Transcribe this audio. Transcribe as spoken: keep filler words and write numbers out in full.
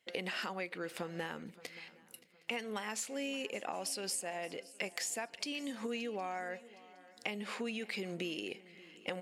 and how I grew from them. And lastly, it also said accepting who you are and who you can be. And